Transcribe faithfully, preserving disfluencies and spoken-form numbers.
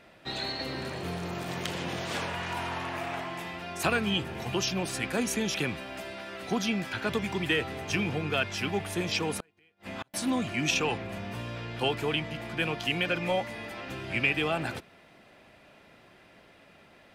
さらに今年の世界選手権個人高飛び込みで純本が中国選手を抑えて初の優勝。東京オリンピックでの金メダルも夢ではなく